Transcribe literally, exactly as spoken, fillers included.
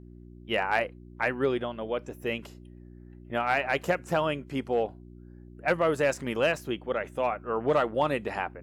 yeah, I, I really don't know what to think. You know, I, I kept telling people, everybody was asking me last week what I thought or what I wanted to happen.